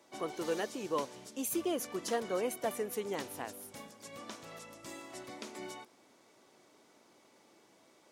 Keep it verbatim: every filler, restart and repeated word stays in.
con tu donativo y sigue escuchando estas enseñanzas.